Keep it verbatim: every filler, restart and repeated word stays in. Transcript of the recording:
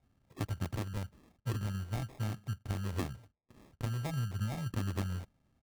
To tak naprawdę organizacja i planowanie. Planowanie dnia i planowanie